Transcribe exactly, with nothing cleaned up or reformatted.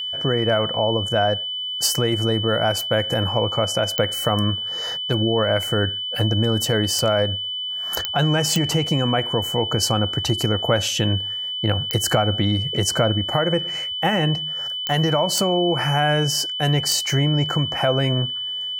separate out all of that slave labor aspect and Holocaust aspect from the war effort and the military side, unless you're taking a micro focus on a particular question, you know, it's got to be it's got to be part of it. And and it also has an extremely compelling